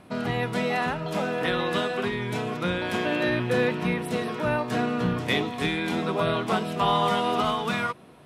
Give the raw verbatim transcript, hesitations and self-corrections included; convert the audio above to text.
Every hour, till the bluebird, bluebird gives his welcome into the world once more.